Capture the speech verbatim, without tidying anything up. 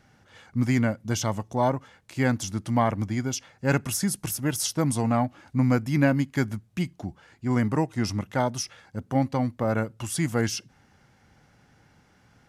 Medina deixava claro que antes de tomar medidas era preciso perceber se estamos ou não numa dinâmica de pico e lembrou que os mercados apontam para possíveis